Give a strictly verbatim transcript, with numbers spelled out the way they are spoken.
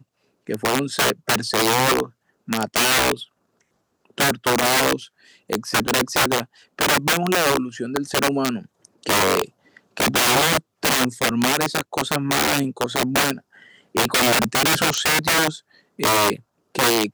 que fueron perseguidos, matados, torturados, etcétera, etcétera. Pero vemos la evolución del ser humano, que, que podemos transformar esas cosas malas en cosas buenas y convertir esos sitios eh, que,